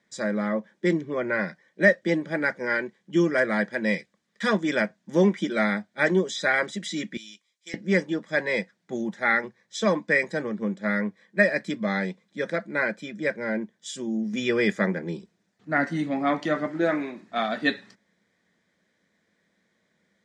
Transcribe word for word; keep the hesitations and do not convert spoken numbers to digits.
สายลาวเป็นหัวหน้าและเป็นพนักงานอยู่หลายๆแผนกท้าววิรัตวงศ์พิลาอายุสามสิบสี่ปีเฮ็ดเวียกอยู่แผนกปูทางซ่อมแปลงถนนหนทางได้อธิบายเกี่ยวกับหน้าที่เวียกงานสู่ วี โอ เอ ฟังดังนี้หน้าที่ของเฮาเกี่ยวกับเรื่องอ่าเฮ็ด